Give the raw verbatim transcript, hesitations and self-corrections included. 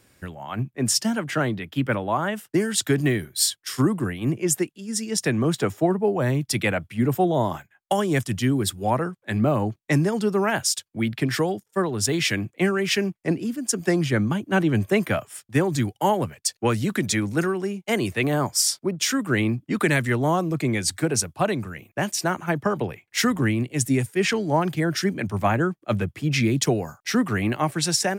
your lawn. Instead of trying to keep it alive, there's good news. TruGreen is the easiest and most affordable way to get a beautiful lawn. All you have to do is water and mow, and they'll do the rest. Weed control, fertilization, aeration, and even some things you might not even think of. They'll do all of it, while you can do literally anything else. With TruGreen, you can have your lawn looking as good as a putting green. That's not hyperbole. TruGreen is the official lawn care treatment provider of the P G A Tour. TruGreen offers a sanitary